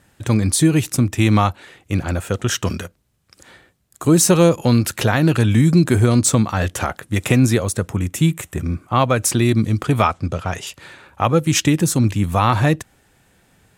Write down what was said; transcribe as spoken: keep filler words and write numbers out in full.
in Zürich zum Thema in einer Viertelstunde. Größere und kleinere Lügen gehören zum Alltag. Wir kennen sie aus der Politik, dem Arbeitsleben, im privaten Bereich. Aber wie steht es um die Wahrheit,